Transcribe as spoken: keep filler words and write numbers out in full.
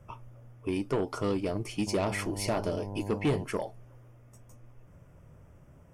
为豆科羊蹄甲属下的一个变种。